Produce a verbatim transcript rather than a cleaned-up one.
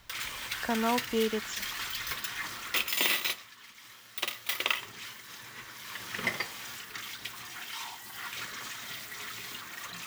канал Перец.